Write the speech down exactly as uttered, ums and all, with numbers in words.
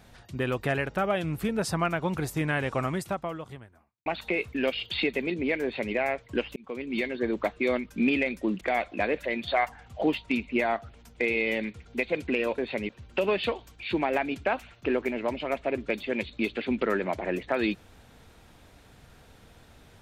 de lo que alertaba en Fin de Semana con Cristina el economista Pablo Gimeno. Más que los siete mil millones de sanidad, los cinco mil millones de educación, mil en cultura, la defensa, justicia, eh, desempleo, de sanidad. Todo eso suma la mitad que lo que nos vamos a gastar en pensiones y esto es un problema para el Estado. Y